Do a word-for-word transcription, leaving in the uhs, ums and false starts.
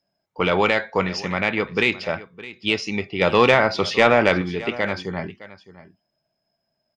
Colabora con el semanario Brecha y es investigadora asociada a la Biblioteca Nacional.